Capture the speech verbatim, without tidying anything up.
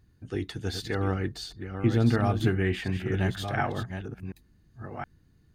to the steroids. He's under observation for the next hour.